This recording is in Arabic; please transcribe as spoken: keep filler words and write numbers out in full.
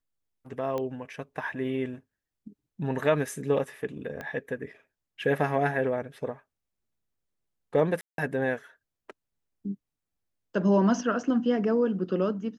بقى وماتشات تحليل. منغمس دلوقتي في الحتة دي. شايفها هواها حلو يعني بصراحة. كمان بتفتح الدماغ. طب هو مصر اصلا فيها جو البطولات دي